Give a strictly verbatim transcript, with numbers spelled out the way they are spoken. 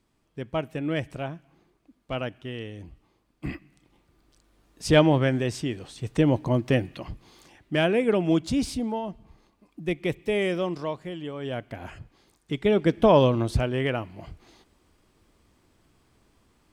de parte nuestra para que seamos bendecidos y estemos contentos. Me alegro muchísimo de que esté don Rogelio hoy acá y creo que todos nos alegramos.